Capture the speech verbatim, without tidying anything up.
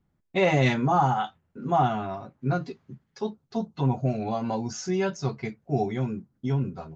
ええ、まあ、まあ、なんて、トトットの本は、ま、薄いやつは結構よん読んだの